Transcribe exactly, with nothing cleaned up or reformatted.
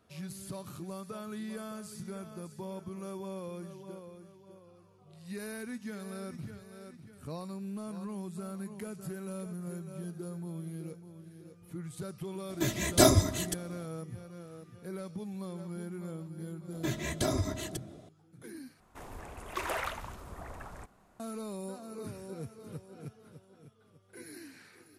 saxladan yasqarda babla vajda yeri gələr xanımdan rozanı qət eləmirəm gedəm o yerə fürsət olar yerəm elə bundan verirəm yerdən